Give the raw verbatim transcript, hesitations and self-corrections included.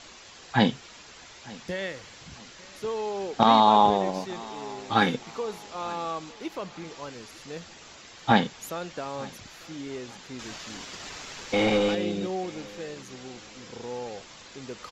はい。Okay. So, my prediction is はい。because um, if I'm being honest, ね、はい。Sundowns fears P V P. I えー know the fans will roar in the